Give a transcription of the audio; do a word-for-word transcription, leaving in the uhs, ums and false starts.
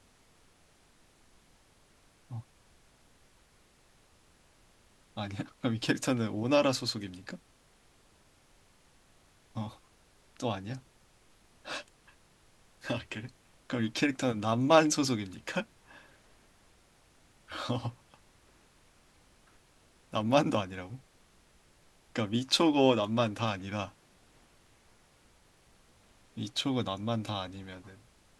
어, 아니야. 그럼 이 캐릭터는 오나라 소속입니까? 어, 또 아니야? 아, 그래? 그럼 이 캐릭터는 남만 소속입니까? 어, 남만도 아니라고? 그러니까 미초고 남만 다 아니라 미초고 남만 다 아니면은